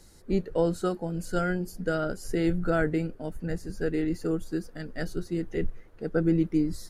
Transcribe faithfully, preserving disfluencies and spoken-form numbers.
It also concerns the safeguarding of necessary resources and associated capabilities.